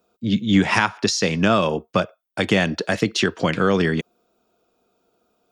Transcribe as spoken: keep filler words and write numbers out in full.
you, you have to say no. But again, I think to your point earlier,